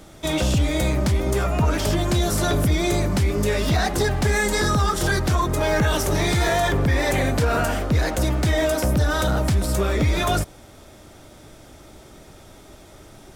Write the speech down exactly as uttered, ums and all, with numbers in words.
Ищи меня, больше не зови меня. Я тебе не лучший друг, мы разные берега. Я тебе оставлю свои воспоминания.